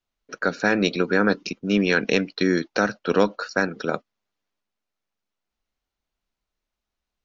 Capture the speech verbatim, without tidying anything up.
Ka fänniklubi ametlik nimi on M T Ü Tartu Rock Fan Club.